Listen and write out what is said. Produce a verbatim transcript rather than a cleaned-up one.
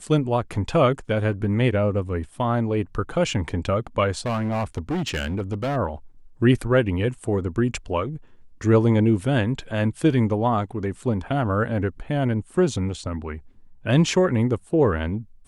flintlock kintuk that had been made out of a fine laid percussion kintuk by sawing off the breech end of the barrel, rethreading it for the breech plug, drilling a new vent, and fitting the lock with a flint hammer and a pan and frizzen assembly, and shortening the fore end